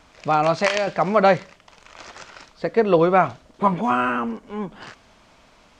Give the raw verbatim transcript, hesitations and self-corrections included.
Và nó sẽ cắm vào đây, sẽ kết nối vào. Quăng quăng.